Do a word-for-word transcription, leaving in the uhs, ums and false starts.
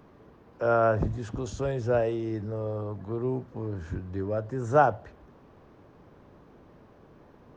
as discussões aí no grupos de WhatsApp,